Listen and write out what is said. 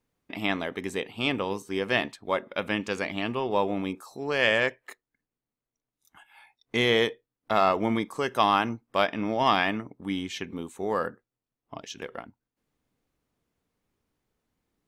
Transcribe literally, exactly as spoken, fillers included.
handler because it handles the event. What event does it handle? Well, when we click it, uh, when we click on button one, we should move forward. Well, I should hit run.